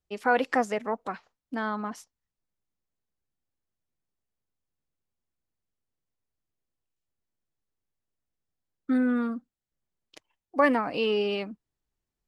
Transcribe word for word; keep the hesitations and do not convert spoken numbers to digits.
eh, fábricas de ropa, nada más. Mm, bueno, eh,